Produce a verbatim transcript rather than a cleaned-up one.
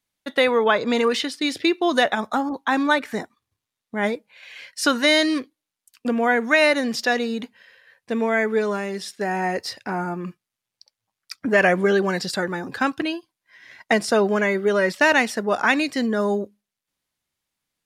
that they were white. I mean, it was just these people that I'm, oh, I'm like them, right? So then the more I read and studied, the more I realized that um, that I really wanted to start my own company. And so when I realized that, I said, well, I need to know